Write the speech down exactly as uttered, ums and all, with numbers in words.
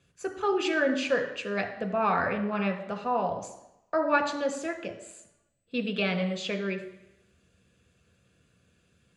Suppose you're in church or at the bar in one of the halls, or watching a circus, he began in a sugary